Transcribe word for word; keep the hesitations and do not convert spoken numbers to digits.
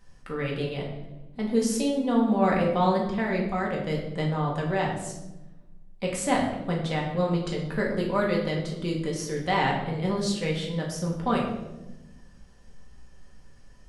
parading it, and who seemed no more a voluntary part of it than all the rest, except when Jack Wilmington curtly ordered them to do this or that in illustration of some point.